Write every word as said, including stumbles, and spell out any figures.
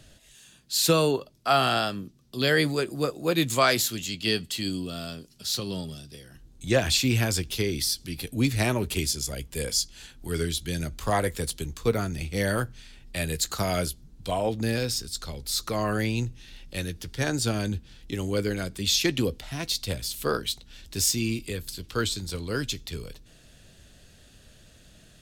So, um, Larry, what, what what advice would you give to uh, Saloma there? Yeah, she has a case. Because we've handled cases like this where there's been a product that's been put on the hair and it's caused baldness, it's called scarring, and it depends on, you know, whether or not they should do a patch test first to see if the person's allergic to it.